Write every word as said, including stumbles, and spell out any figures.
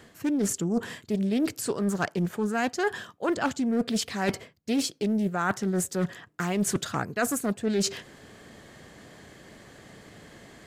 findest du den Link zu unserer Infoseite und auch die Möglichkeit, dich in die Warteliste einzutragen. Das ist natürlich